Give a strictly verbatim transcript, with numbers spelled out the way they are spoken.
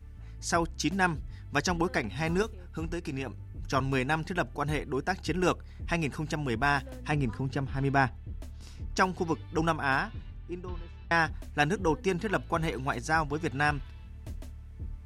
Sau chín năm và trong bối cảnh hai nước hướng tới kỷ niệm tròn mười năm thiết lập quan hệ đối tác chiến lược hai nghìn không trăm mười ba đến hai nghìn không trăm hai mươi ba. Trong khu vực Đông Nam Á, Indonesia là nước đầu tiên thiết lập quan hệ ngoại giao với Việt Nam